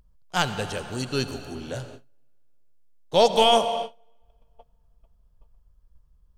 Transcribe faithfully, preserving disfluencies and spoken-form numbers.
Άντα κι ακούει το η κουκούλα. Κόκο!